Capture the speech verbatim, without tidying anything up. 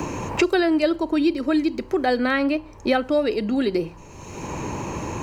cukalel ngel koko yiɗi hollidde puɗɗal nangue yaltowo e duule ɗe